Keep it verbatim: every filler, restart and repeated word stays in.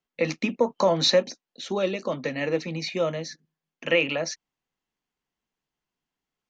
El tipo concept suele contener definiciones, reglas